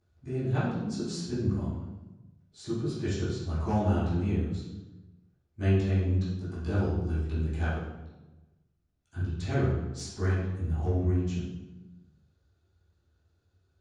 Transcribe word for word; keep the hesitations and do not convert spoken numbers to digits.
The inhabitants of Spinbronn, superstitious like all mountaineers, maintained that the devil lived in the cavern, and a terror spread in the whole region.